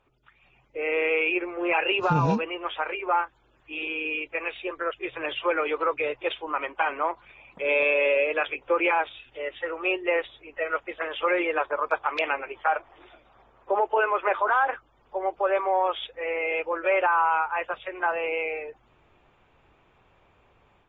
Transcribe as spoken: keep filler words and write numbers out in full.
eh, ir muy arriba uh-huh. o venirnos arriba y tener siempre los pies en el suelo. Yo creo que, que es fundamental, ¿no? Eh, en las victorias eh, ser humildes y tener los pies en el suelo, y en las derrotas también analizar cómo podemos mejorar, cómo podemos eh, volver a, a esa senda de